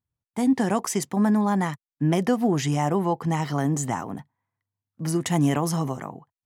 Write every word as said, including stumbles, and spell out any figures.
Tento rok si spomenula na medovú žiaru v oknách Lansdowne. Vzúčanie rozhovorov,